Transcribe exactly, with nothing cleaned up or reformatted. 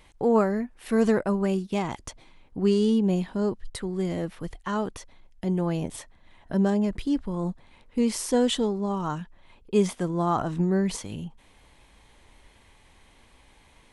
Or, further away yet, we may hope to live without annoyance among a people whose social law is the law of mercy.